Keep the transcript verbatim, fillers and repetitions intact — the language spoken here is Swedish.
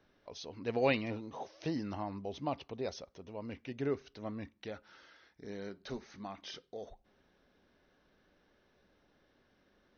Alltså, det var ingen fin handbollsmatch på det sättet. Det var mycket gruff, det var mycket eh, tuff match och